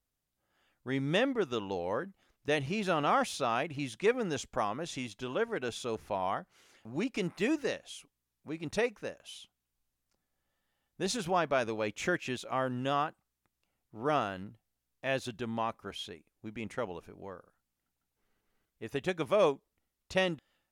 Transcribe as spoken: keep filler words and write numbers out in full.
Remember the Lord, that He's on our side. He's given this promise. He's delivered us so far. We can do this. We can take this. This is why, by the way, churches are not run as a democracy. We'd be in trouble if it were. If they took a vote, ten